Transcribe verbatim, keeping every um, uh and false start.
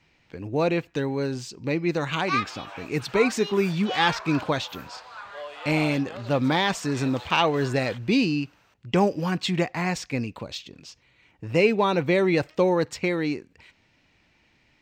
And what if there was, maybe they're hiding something? It's basically you asking questions. And the masses and the powers that be don't want you to ask any questions. They want a very authoritarian,